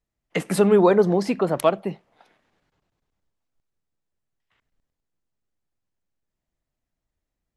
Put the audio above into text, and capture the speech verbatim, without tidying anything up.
Es que son muy buenos músicos aparte.